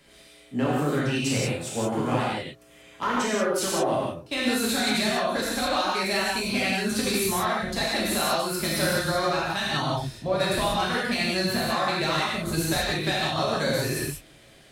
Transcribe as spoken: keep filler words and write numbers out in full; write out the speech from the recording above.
No further details were provided. I'm Jared Cirillo. Kansas Attorney General Chris Kobach is asking Kansans to be smart and protect themselves as concerns grow about fentanyl. More than twelve hundred Kansans have already died from suspected fentanyl overdoses.